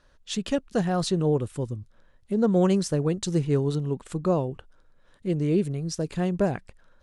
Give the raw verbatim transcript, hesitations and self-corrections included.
She kept the house in order for them. In the mornings they went to the hills and looked for gold. In the evenings they came back.